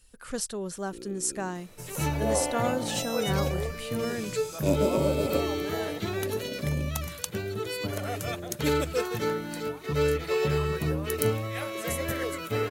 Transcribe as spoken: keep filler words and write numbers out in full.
A crystal was left in the sky, and the stars shone out with pure and